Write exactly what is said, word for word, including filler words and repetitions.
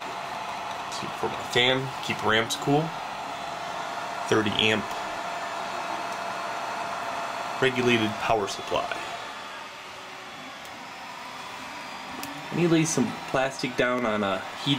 For my fan, keep ramps cool. thirty amp regulated power supply. I need to lay some plastic down on a heat